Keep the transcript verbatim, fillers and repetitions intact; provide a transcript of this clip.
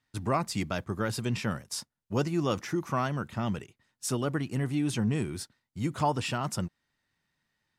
is brought to you by Progressive Insurance. Whether you love true crime or comedy, celebrity interviews or news, you call the shots on